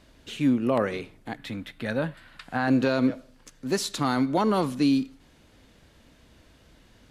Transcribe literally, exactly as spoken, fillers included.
Hugh Laurie acting together, and um, yep. this time one of the